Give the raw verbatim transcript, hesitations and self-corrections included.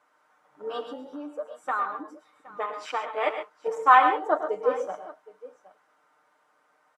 making hissing sounds that shattered the silence of the desert.